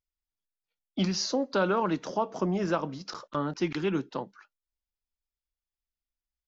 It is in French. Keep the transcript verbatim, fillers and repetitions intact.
Ils sont alors les trois premiers arbitres à intégrer le temple.